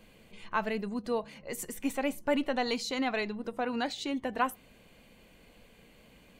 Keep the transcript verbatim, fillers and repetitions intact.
Avrei dovuto... che sarei sparita dalle scene, avrei dovuto fare una scelta drastica.